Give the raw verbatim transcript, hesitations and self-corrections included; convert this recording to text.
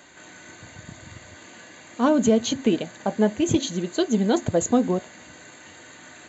audi a четыре тысяча девятьсот девяносто восьмой год